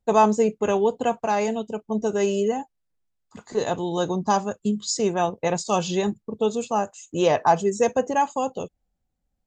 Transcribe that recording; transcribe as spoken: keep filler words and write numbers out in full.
acabámos a ir para outra praia, noutra ponta da ilha, porque a Blue Lagoon estava impossível. Era só gente por todos os lados. E é- às vezes é para tirar fotos.